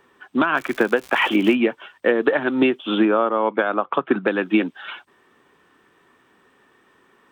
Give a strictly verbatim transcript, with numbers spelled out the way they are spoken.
مع كتابات تحليلية بأهمية الزيارة وبعلاقات البلدين.